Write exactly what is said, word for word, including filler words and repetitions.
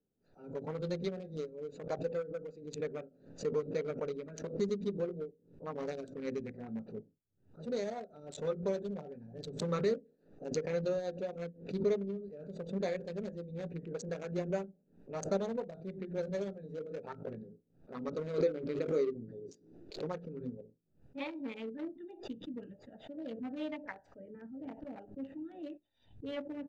আর কখনো তো দেখি মানে কি ওই সকাল থেকে একবার বসে গেছিল, একবার সে বলতে একবার পড়ে গিয়ে, মানে সত্যি যে কি বলবো আমার মাথায় কাজ করে এদের দেখে মাত্র। আসলে এরা সলভ করার জন্য ভাবে না, এরা সবসময় ভাবে যেখানে ধরো একটা আমরা কি করে minimum, এরা তো সবসময় টার্গেট থাকে না যে মিনিমাম ফিফটি পার্সেন্ট টাকা দিয়ে আমরা রাস্তা বানাবো, বাকি ফিফটি পার্সেন্ট টাকা আমরা নিজের মধ্যে ভাগ করে নেবো। আমরা তো মনে ওদের মেন্টালিটি পুরো এরকম হয়ে গেছে। তোমার কি মনে হয়? হ্যাঁ হ্যাঁ একদম তুমি ঠিকই বলেছো, আসলে এভাবে এরা কাজ করে, না হলে এত অল্প সময়ে এরকম